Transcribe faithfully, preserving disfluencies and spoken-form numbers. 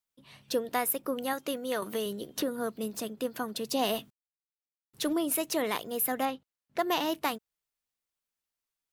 Chúng ta sẽ cùng nhau tìm hiểu về những trường hợp nên tránh tiêm phòng cho trẻ. Chúng mình sẽ trở lại ngay sau đây. Các mẹ hãy tải